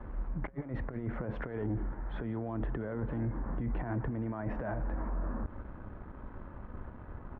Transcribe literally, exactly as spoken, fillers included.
Driven is pretty frustrating, so you want to do everything you can to minimize that.